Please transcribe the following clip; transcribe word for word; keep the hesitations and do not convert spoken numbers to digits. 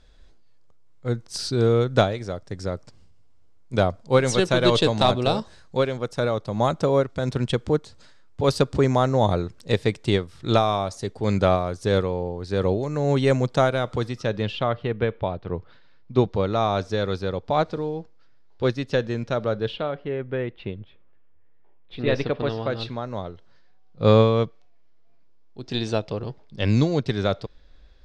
Îți, da, exact, exact. Da, ori învățare automată, ori învățare automată, ori pentru început poți să pui manual, efectiv, la secunda zero zero unu e mutarea, poziția din șah e B patru. După, la zero zero patru, poziția din tabla de șah e B cinci. Știi? Adică poți să faci și manual. Uh, utilizatorul? Nu utilizatorul.